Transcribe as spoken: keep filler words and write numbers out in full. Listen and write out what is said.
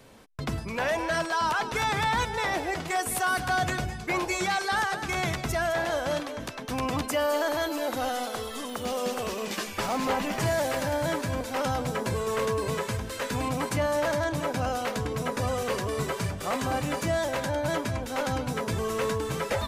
नैना लागे नेह के सागर बिंदिया लागे जान तू जान हो हमर जान हो तू जान हो हमर जान हो।